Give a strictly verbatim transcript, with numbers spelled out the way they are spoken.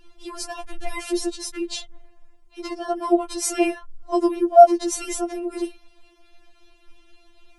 He was not prepared for such a speech. He did not know what to say, although he wanted to say something witty.